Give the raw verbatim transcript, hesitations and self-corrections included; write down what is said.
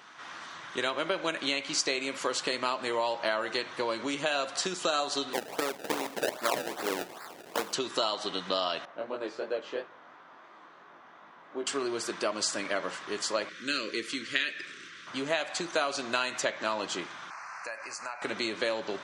You know, remember when Yankee Stadium first came out and they were all arrogant, going, we have two thousand thirteen technology in two thousand nine. And when they said that shit? Which really was the dumbest thing ever. It's like, no, if you had, you have two thousand nine technology that is not going to be available